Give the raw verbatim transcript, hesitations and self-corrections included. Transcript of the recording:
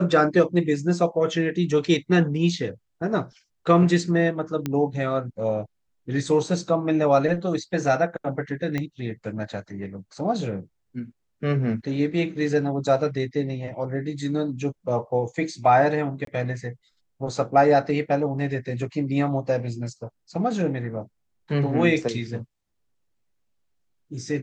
जानते हो अपनी बिजनेस अपॉर्चुनिटी जो कि इतना नीच है है ना, कम जिसमें मतलब लोग हैं और रिसोर्सेस कम मिलने वाले हैं, तो इस पे ज्यादा कंपटीटर नहीं क्रिएट करना चाहते ये लोग, समझ रहे हो। हम्म हम्म तो ये भी एक रीजन है, वो ज्यादा देते नहीं है। ऑलरेडी जिन्होंने जो फिक्स बायर है उनके पहले से, वो सप्लाई आते ही पहले उन्हें देते हैं, जो कि नियम होता है बिजनेस का, समझ रहे हो मेरी बात। हम्म तो वो हम्म, एक सही चीज है, सही। इसे